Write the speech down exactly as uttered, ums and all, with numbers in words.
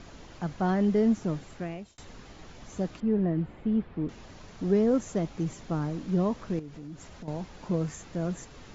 Abundance of fresh, succulent seafood will satisfy your cravings for coastal